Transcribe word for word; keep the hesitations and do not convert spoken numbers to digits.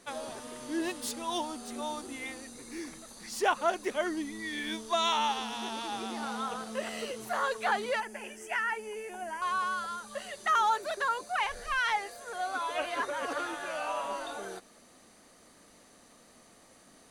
求求你，下点雨吧！哎呀，三个月没下雨了，脑子都快旱死了呀！